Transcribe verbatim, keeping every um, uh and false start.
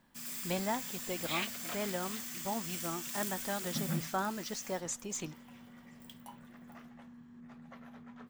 Mélac était grand, bel homme, bon vivant, amateur de jolies femmes jusqu'à rester célibataire.